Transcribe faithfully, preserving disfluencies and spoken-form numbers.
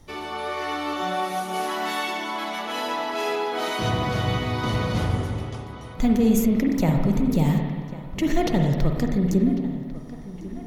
Thanh Vi xin kính chào quý thính giả. Trước hết là lời thuật các tin chính.